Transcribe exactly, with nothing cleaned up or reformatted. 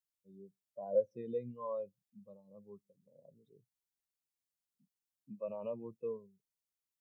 ये पैरासेलिंग और banana boat करना है यार मुझे। बनाना बोट तो